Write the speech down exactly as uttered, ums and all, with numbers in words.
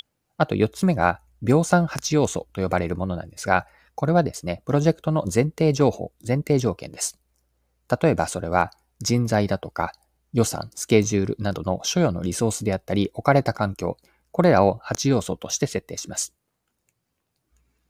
あとよっつめが秒算はち要素と呼ばれるものなんですが、これはですね、プロジェクトの前提情報、前提条件です。例えばそれは人材だとか予算、スケジュールなどの所要のリソースであったり置かれた環境、これらをはち要素として設定します。